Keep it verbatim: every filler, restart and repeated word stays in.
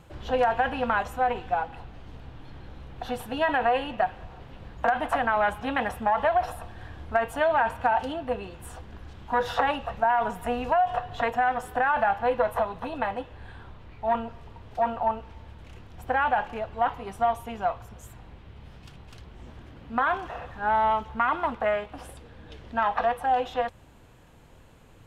Šajā gadījumā ir svarīgāk šis viena veida tradicionālās ģimenes modelis vai cilvēks kā indivīds, kurš šeit vēlas dzīvot, šeit vēlas strādāt, veidot savu ģimeni un, un, un strādāt pie Latvijas valsts izaugsmes. Man uh, mamma un tētis nav precējušies.